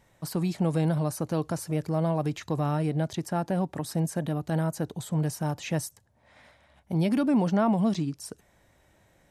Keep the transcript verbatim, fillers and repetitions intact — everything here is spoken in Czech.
Hlasových novin hlasatelka Světlana Lavičková třicátého prvního prosince devatenáct set osmdesát šest. Někdo by možná mohl říct,